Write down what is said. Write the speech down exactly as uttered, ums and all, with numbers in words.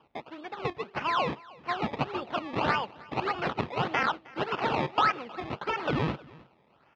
แต่คุณไม่ต้องรับผิดชอบเพราะฉันมีคนเดียวไม่มีแล้วน้ำไม่มีคนบ้านของคุณ